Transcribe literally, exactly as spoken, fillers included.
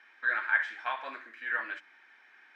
We're gonna actually hop on the computer. I'm gonna